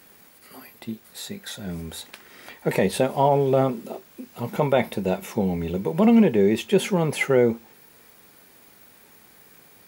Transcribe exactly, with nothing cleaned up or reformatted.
ninety-six ohms. Okay, so I'll um, I'll come back to that formula, but what I'm going to do is just run through